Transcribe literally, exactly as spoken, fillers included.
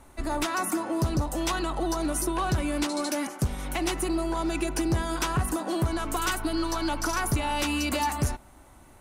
Garage, my own, my own, I own a soul, and you know that. Anything me want me get in and ask, my own a boss, me know no cost, yeah, I eat that.